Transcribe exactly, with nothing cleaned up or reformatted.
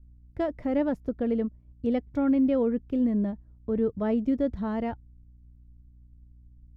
മിക്ക ഖരവസ്തുക്കളിലും ഇലക്ട്രോണിന്റെ ഒഴുക്കിൽ നിന്ന് ഒരു വൈദ്യുതധാര